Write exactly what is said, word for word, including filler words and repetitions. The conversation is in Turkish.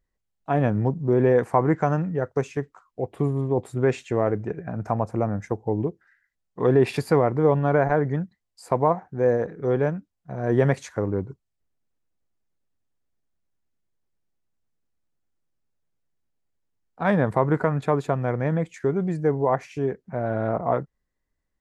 Aynen mu- böyle fabrikanın yaklaşık otuz otuz beş civarı diye yani tam hatırlamıyorum çok oldu. Öyle işçisi vardı ve onlara her gün sabah ve öğlen e, yemek çıkarılıyordu. Aynen fabrikanın çalışanlarına yemek çıkıyordu. Biz de bu aşçı e,